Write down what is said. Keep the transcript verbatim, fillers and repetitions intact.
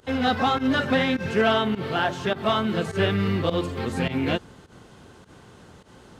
Upon the big drum, clash upon the cymbals, we'll sing a